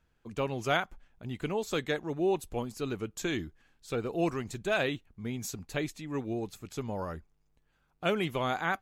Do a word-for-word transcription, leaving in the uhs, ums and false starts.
McDonald's app, and you can also get rewards points delivered too, so that ordering today means some tasty rewards for tomorrow. Only via app